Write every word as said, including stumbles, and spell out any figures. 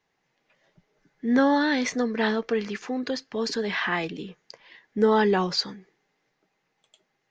Noah es nombrado por el difunto esposo de Hayley, Noah Lawson.